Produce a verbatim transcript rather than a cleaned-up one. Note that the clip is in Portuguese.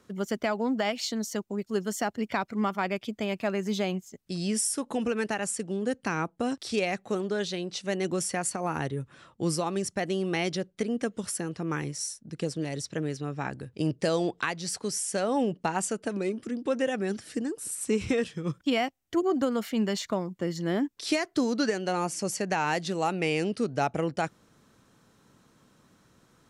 você ter algum déficit no seu currículo e você aplicar para uma vaga que tem aquela exigência. Isso complementar a segunda etapa, que é quando a gente vai negociar salário. Os homens pedem em média trinta por cento a mais do que as mulheres para a mesma vaga. Então, a discussão passa também por empoderamento financeiro. Que é tudo no fim das contas, né? Que é tudo dentro da nossa sociedade, lamento, dá para lutar